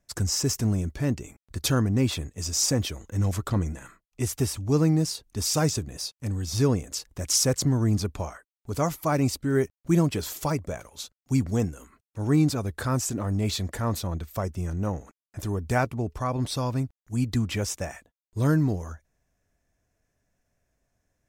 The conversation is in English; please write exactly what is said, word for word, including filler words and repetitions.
consistently impending, determination is essential in overcoming them. It's this willingness, decisiveness, and resilience that sets Marines apart. With our fighting spirit, we don't just fight battles, we win them. Marines are the constant our nation counts on to fight the unknown. And through adaptable problem solving, we do just that. Learn more.